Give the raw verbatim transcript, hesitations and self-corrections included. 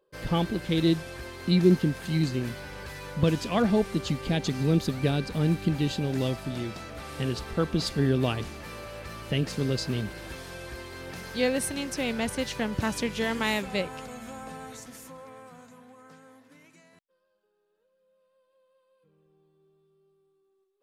complicated, even confusing. But it's our hope that you catch a glimpse of God's unconditional love for you and His purpose for your life. Thanks for listening. You're listening to a message from Pastor Jeremiah Vick.